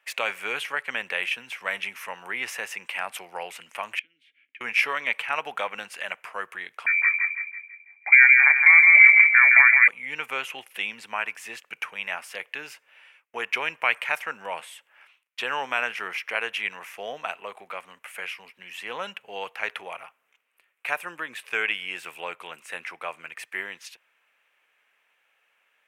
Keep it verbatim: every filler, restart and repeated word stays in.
diverse recommendations ranging from reassessing council roles and functions to ensuring accountable governance and appropriate content. What universal themes might exist between our sectors? We're joined by Catherine Ross, General Manager of Strategy and Reform at Local Government Professionals New Zealand, or Taituara. Catherine brings thirty years of local and central government experience.